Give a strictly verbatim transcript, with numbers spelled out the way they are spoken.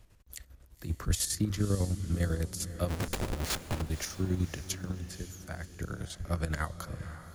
The procedural merits of the case are the true determinative factors of an outcome.